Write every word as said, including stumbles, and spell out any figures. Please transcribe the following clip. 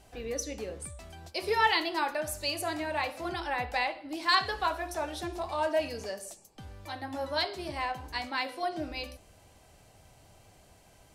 previous videos. If you are running out of space on your iPhone or iPad, we have the perfect solution for all the users. On number one, we have iMyFone Roommate.